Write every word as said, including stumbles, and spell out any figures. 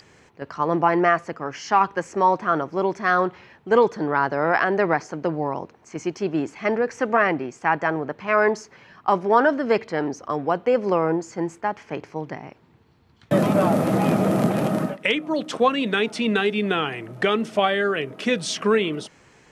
The Columbine massacre shocked the small town of Littletown, Littleton rather, and the rest of the world. C C T V's Hendrik Sabrandi sat down with the parents of one of the victims on what they've learned since that fateful day. April twentieth, nineteen ninety-nine, gunfire and kids' screams.